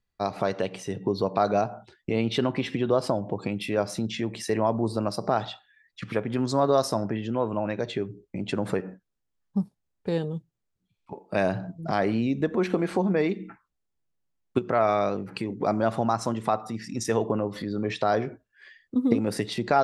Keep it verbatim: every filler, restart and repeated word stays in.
a Flytek se recusou a pagar, e a gente não quis pedir doação, porque a gente já sentiu que seria um abuso da nossa parte. Tipo, já pedimos uma doação, vamos pedir de novo? Não, negativo. A gente não foi. Pena. É, aí depois que eu me formei, fui para que a minha formação de fato encerrou quando eu fiz o meu estágio, uhum. Tenho meu certificado,